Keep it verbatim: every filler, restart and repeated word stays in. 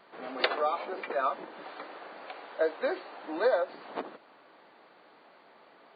And we drop this down. As this lifts,